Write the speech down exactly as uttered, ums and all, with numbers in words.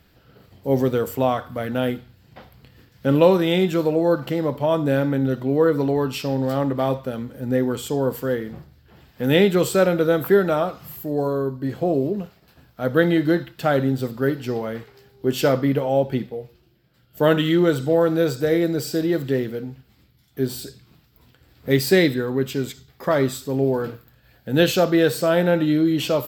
over their flock by night. And lo, the angel of the Lord came upon them, and the glory of the Lord shone round about them, and they were sore afraid. And the angel said unto them, Fear not, for behold, I bring you good tidings of great joy, which shall be to all people. For unto you is born this day in the city of David is a Savior, which is Christ the Lord. And this shall be a sign unto you, ye shall